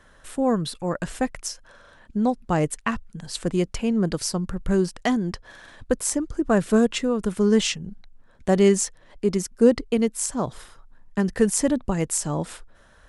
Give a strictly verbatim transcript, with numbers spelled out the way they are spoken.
forms or effects, not by its aptness for the attainment of some proposed end, but simply by virtue of the volition, that is, it is good in itself, and considered by itself,